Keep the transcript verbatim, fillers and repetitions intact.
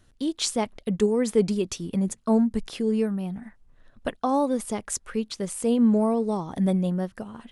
Each sect adores the deity in its own peculiar manner, but all the sects preach the same moral law in the name of God.